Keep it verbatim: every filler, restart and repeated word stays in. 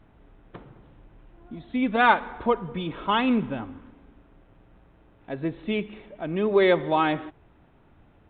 You see that put behind them as they seek a new way of life